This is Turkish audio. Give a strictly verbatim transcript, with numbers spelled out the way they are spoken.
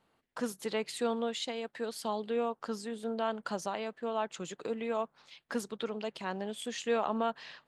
Kız direksiyonu şey yapıyor, sallıyor. Kız yüzünden kaza yapıyorlar, çocuk ölüyor. Kız bu durumda kendini suçluyor ama